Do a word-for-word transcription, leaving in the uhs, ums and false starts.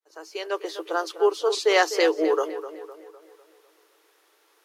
haciendo que su transcurso sea seguro.